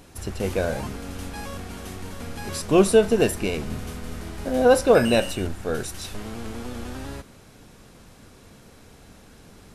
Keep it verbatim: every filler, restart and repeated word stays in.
to take on. Exclusive to this game. Uh, let's go to Neptune first.